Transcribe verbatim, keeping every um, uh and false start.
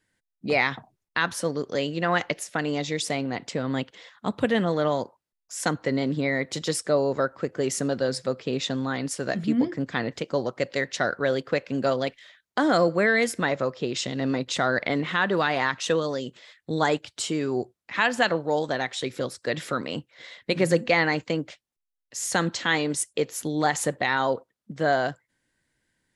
Yeah, absolutely. You know what? It's funny as you're saying that too. I'm like, I'll put in a little something in here to just go over quickly some of those vocation lines so that mm-hmm. people can kind of take a look at their chart really quick and go like, oh, where is my vocation in my chart? And how do I actually like to, how is that a role that actually feels good for me? Because again, I think sometimes it's less about the